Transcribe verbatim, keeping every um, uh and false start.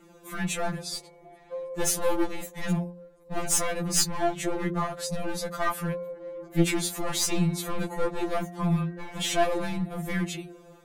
French artist. This low-relief panel, one side of a small jewelry box known as a coffret, features four scenes from the courtly love poem, The Chatelaine of Vergy.